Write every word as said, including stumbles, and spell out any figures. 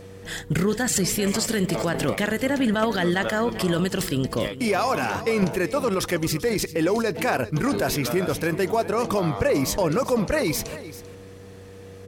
Ruta seiscientos treinta y cuatro, carretera Bilbao-Galdakao, kilómetro cinco. Y ahora, entre todos los que visitéis el Outlet Car Ruta seiscientos treinta y cuatro, compréis o no compréis,